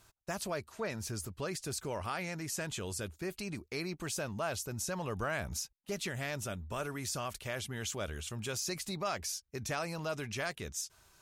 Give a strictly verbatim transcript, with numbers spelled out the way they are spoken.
That's why Quince is the place to score high-end essentials at fifty to eighty percent less than similar brands. Get your hands on buttery soft cashmere sweaters from just sixty bucks, Italian leather jackets,